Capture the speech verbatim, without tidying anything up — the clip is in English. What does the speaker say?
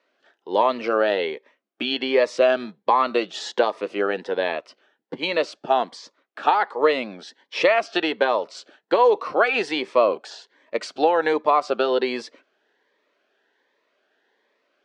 Lingerie, B D S M bondage stuff if you're into that, penis pumps, cock rings, chastity belts. Go crazy, folks. Explore new possibilities.